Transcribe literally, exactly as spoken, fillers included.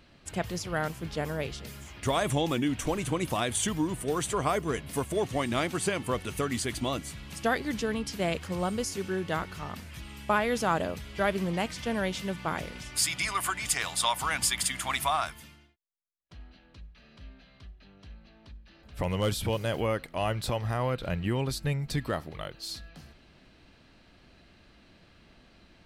It's kept us around for generations. Drive home a new twenty twenty-five Subaru Forester Hybrid for four point nine percent for up to thirty-six months. Start your journey today at Columbus Subaru dot com. Buyers Auto, driving the next generation of buyers. See dealer for details. Offer ends six two twenty-five. From the Motorsport Network, I'm Tom Howard, and you're listening to Gravel Notes.